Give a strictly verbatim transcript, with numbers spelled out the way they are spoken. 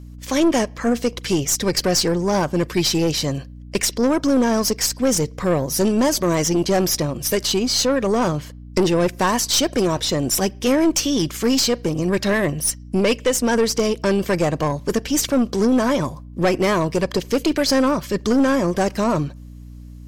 Find that perfect piece to express your love and appreciation. Explore Blue Nile's exquisite pearls and mesmerizing gemstones that she's sure to love. Enjoy fast shipping options like guaranteed free shipping and returns. Make this Mother's Day unforgettable with a piece from Blue Nile. Right now, get up to fifty percent off at Blue Nile dot com.